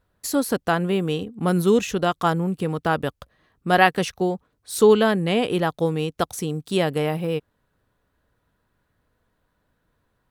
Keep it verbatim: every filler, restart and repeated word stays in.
سو ستانوے میں منظور شدہ قانون کے مطابق مراکش کو سولہ نئے علاقوں میں تقسیم کیا گیا ہے ۔